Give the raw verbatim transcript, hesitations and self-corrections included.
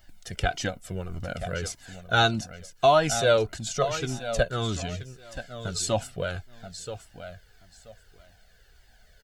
to catch up, for want of a better phrase. And I sell construction technology and software.